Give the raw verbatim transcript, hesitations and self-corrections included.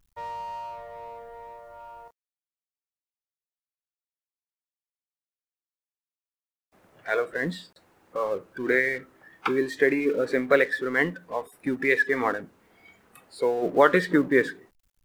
Hello friends, uh, today we will study a simple experiment of Q P S K model. So what is Q P S K?